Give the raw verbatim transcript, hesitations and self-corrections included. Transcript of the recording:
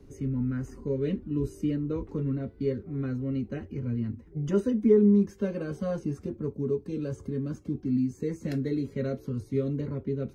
muchísimo más joven, luciendo con una piel más bonita y radiante. Yo soy piel mixta grasa, así es que procuro que las cremas que utilice sean de ligera absorción, de rápida absorción.